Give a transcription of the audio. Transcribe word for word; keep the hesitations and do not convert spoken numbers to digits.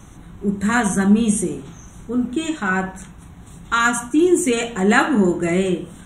उठा ज़मीं से, उनके हाथ आस्तीन से अलग हो गए।